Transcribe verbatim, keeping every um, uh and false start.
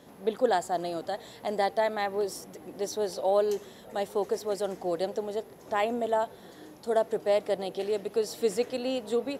बिल्कुल आसान नहीं होता and that time I was this was all my focus was on Kodam. तो मुझे टाइम मिला थोड़ा प्रिपेयर करने के लिए बिकॉज फिज़िकली जो भी